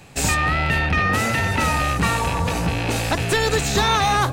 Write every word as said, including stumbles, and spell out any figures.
To the shore.